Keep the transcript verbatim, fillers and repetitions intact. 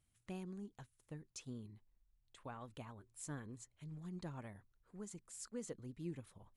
family of thirteen, twelve gallant sons and one daughter who was exquisitely beautiful.